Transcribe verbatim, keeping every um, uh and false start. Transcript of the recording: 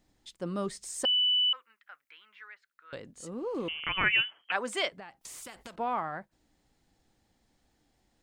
the most potent of dangerous goods. Ooh. That was it. That set the bar.